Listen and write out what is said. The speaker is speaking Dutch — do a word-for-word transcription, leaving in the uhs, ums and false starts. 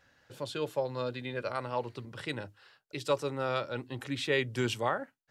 van Silvan, uh, die hij net aanhaalde te beginnen. Is dat een, uh, een, een cliché dus waar?